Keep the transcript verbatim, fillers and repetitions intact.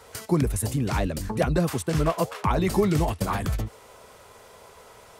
كل فساتين العالم دي عندها فستان منقط عليه كل نقط العالم.